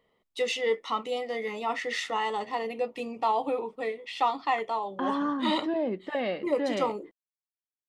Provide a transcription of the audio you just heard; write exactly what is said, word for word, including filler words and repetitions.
就是旁边的人要是摔了，他的那个冰刀会不会伤害到我？啊，对对你有这对。种